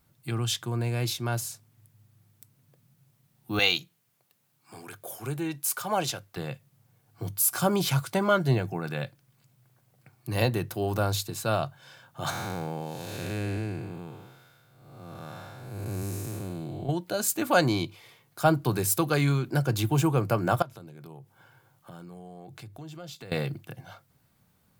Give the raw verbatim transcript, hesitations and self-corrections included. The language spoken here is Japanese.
よろしくお願いします。ウェイ。もう俺これで掴まれちゃって、もうつかみひゃくてん満点じゃんこれで。ね、で登壇してさ、あのー、太田ステファニーカントですとかいうなんか自己紹介も多分なかったんだけど、あのー、結婚しましてみたいな。